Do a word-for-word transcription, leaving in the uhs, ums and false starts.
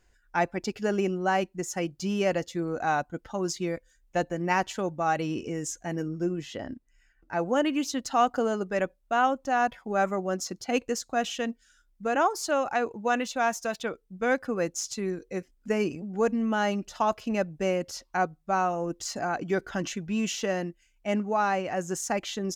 I particularly like this idea that you uh, propose here, that the natural body is an illusion. I wanted you to talk a little bit about that, whoever wants to take this question. But also, I wanted to ask Doctor Berkowitz, to, if they wouldn't mind talking a bit about uh, your contribution and why, as the sections